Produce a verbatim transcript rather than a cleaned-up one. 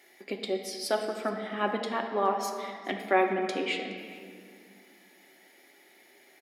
Fricatids suffer from habitat loss and fragmentation.